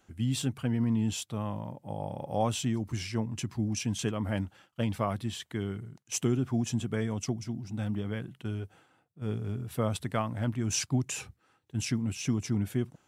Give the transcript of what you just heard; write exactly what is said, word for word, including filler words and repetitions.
vicepremierminister og også i opposition til Putin, selvom han rent faktisk øh, støttede Putin tilbage i år to tusind, da han bliver valgt øh, øh, første gang. Han bliver jo skudt den syvogtyvende februar